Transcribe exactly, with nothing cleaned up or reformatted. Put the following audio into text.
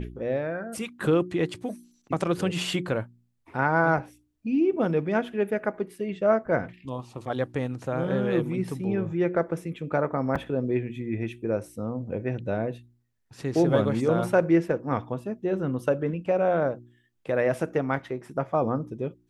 É... Teacup, é tipo uma tradução de xícara. Ah, ih, mano, eu bem acho que já vi a capa disso aí já, cara. Nossa, vale a pena, tá? Não, É, é eu vi muito sim, eu boa. vi a capa assim, tinha um cara com a máscara mesmo de respiração, é verdade. Você Pô, você vai mano, e eu não gostar. sabia se... Não, com certeza, eu não sabia nem que era, que era essa temática aí que você tá falando, entendeu?